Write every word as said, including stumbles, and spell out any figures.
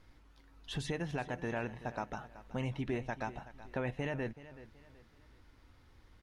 Su sede es la Catedral de Zacapa, municipio de Zacapa, cabecera del